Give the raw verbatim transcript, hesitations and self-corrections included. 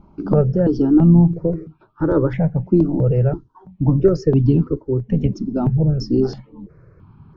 bikaba byajyana n'uko hari abashaka kwihorera ngo byose bigereke ku butegetsi bwa Nkurunziza